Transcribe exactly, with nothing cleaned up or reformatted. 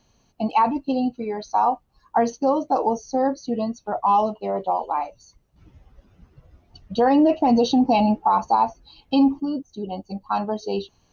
and advocating for yourself are skills that will serve students for all of their adult lives. During the transition planning process, include students in conversations